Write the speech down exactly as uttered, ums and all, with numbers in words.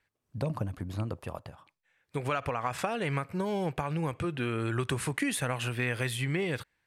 Donc, on n'a plus besoin d'obturateur. Donc voilà pour la Rafale. Et maintenant, parle-nous un peu de l'autofocus. Alors, je vais résumer.